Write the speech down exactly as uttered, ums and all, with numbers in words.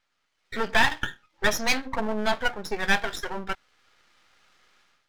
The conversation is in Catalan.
Plutarc l'esment com un noble considerat el segon per